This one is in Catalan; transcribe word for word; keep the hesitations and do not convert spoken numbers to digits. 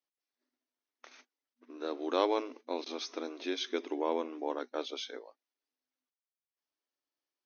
Devoraven els estrangers que trobaven vora casa seva.